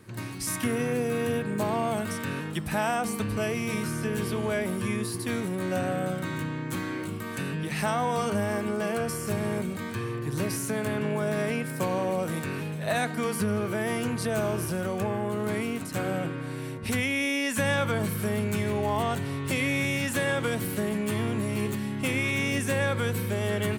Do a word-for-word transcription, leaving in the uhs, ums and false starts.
Skid marks, you pass the places where you used to love. You howl and listen, you listen and wait for the echoes of angels that won't return. He's everything you want, he's everything you need, he's everything in